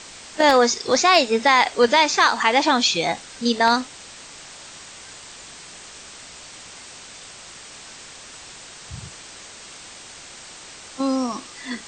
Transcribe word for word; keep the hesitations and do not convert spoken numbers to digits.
对，我我现在已经在我在上，我还在上学。你呢？嗯。